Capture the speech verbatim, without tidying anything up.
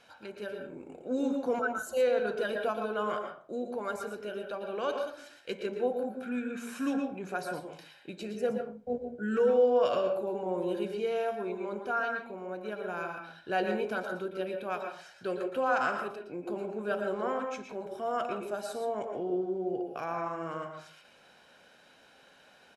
les où commençait le territoire de l'un, où commençait le territoire de l'autre, était beaucoup plus flou d'une façon. Utiliser l'eau euh, comme une rivière ou une montagne, comme on va dire la, la limite entre deux territoires. Donc toi, en fait, comme gouvernement, tu comprends une façon où... Euh,